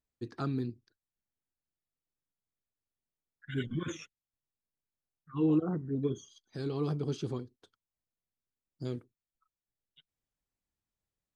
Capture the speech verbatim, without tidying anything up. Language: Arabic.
بتأمن. بتبص. أول واحد بيبص، حلو، أول واحد بيخش فايت. حلو.